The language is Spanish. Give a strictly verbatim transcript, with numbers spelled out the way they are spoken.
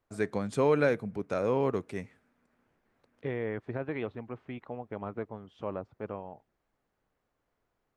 ¿De consola, de computador o qué? Eh, fíjate que yo siempre fui como que más de consolas, pero